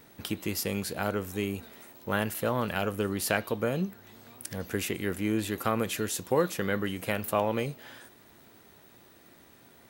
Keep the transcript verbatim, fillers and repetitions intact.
Keep these things out of the landfill and out of the recycle bin. I appreciate your views, your comments, your support. Remember, you can follow me